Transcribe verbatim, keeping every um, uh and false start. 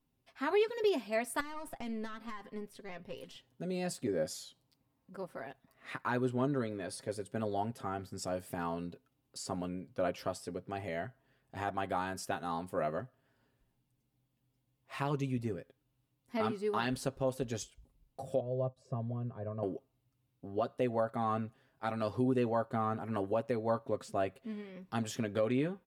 How are you going to be a hairstylist and not have an Instagram page? Let me ask you this. Go for it. I was wondering this because it's been a long time since I've found someone that I trusted with my hair. I had my guy on Staten Island forever. How do you do it? How do you do it? I'm supposed to just call up someone. I don't know what they work on. I don't know who they work on. I don't know what their work looks like. Mm-hmm. I'm just going to go to you?